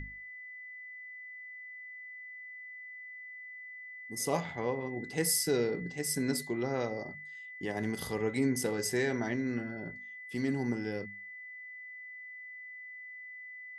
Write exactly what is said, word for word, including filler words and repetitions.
صح. اه وبتحس بتحس الناس كلها يعني متخرجين سواسية، مع ان في منهم اللي